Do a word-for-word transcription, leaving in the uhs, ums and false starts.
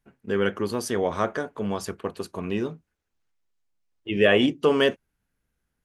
de Veracruz hacia Oaxaca, como hacia Puerto Escondido. Y de ahí tomé